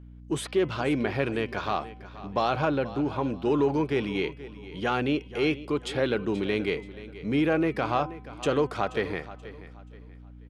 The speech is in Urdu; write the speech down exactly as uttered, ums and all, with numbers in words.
اس کے بھائی مہر نے کہا بارہ لڈو ہم دو لوگوں کے لیے یعنی ایک کو چھ لڈو ملیں گے۔ میرا نے کہا چلو کھاتے ہیں۔